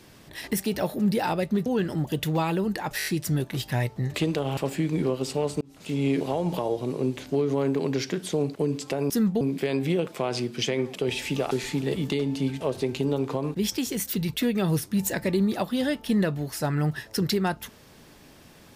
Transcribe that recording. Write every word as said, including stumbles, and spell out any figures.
Es geht auch um die Arbeit mit Symbolen, um Rituale und Abschiedsmöglichkeiten. Kinder verfügen über Ressourcen, die Raum brauchen und wohlwollende Unterstützung. Und dann Symbol werden wir quasi beschenkt durch viele, durch viele Ideen, die aus den Kindern kommen. Wichtig ist für die Thüringer Hospizakademie auch ihre Kinderbuchsammlung zum Thema